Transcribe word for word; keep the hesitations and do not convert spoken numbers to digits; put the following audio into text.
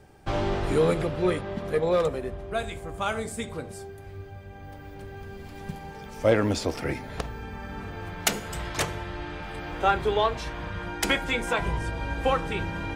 Fuel incomplete. Table elevated. Ready for firing sequence. Fighter missile three. Time to launch. fifteen seconds. fourteen.